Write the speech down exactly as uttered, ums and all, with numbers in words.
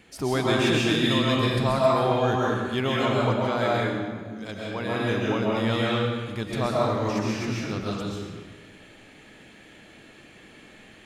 It's the way they should be, you know, they talk over, you don't have one guy at one end and one at the other, you can talk over,